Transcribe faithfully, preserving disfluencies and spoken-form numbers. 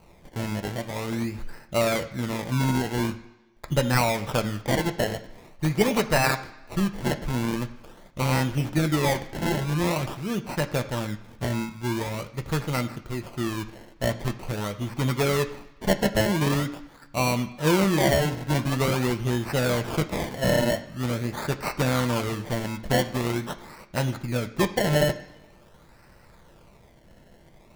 and they have already, uh, you know, immediately, but now all of a sudden, gotta get back. He's gonna get back to Splatoon, and he's gonna be like, oh, you know, I should really check up on, on the, uh, the person I'm supposed to, uh, take care of. He's gonna go check up on Luke. Um, Aaron Law is gonna be there with his, uh, six, uh, you know, his six down or his, um, twelve grades, and he's gonna get the